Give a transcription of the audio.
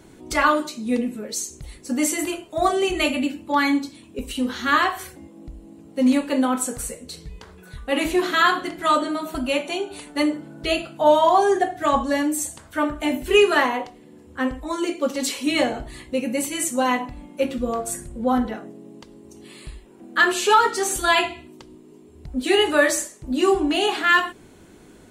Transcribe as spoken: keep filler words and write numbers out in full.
Doubt universe. So this is the only negative point. If you have, then you cannot succeed. But if you have the problem of forgetting, then take all the problems from everywhere and only put it here, because this is where it works wonder. I'm sure just like universe, you may have